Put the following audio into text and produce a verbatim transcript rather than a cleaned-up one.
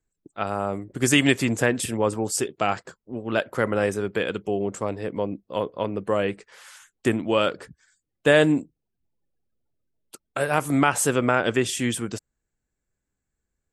Um, because even if the intention was we'll sit back, we'll let Cremonese have a bit of the ball, we'll try and hit him on, on, on the break, didn't work. Then I have a massive amount of issues with the